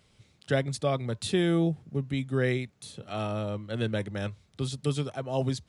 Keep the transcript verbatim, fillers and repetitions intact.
Dragon's Dogma two would be great, um, and then Mega Man. Those those are I'm always